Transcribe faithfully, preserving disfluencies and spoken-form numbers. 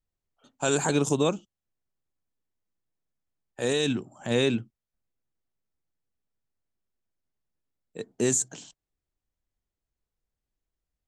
هل الحاجة دي خضار؟ حلو حلو. اسأل.